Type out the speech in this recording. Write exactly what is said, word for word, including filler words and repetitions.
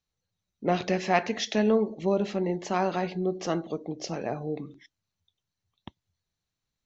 Nach der Fertigstellung wurde von den zahlreichen Nutzern Brückenzoll erhoben.